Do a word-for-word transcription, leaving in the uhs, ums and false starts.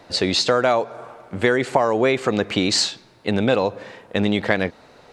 So you start out very far away from the piece in the middle, and then you kind of